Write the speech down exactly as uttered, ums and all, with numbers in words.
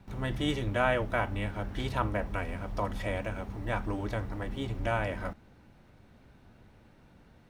ทำไมพี่ถึงได้โอกาสนี้ครับพี่ทำแบบไหนครับตอนแคสอะครับผมอยากรู้จังทำไมพี่ถึงได้อะครับ